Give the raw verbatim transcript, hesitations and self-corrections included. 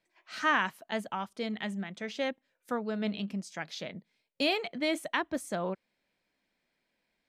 half as often as mentorship for women in construction. In this episode,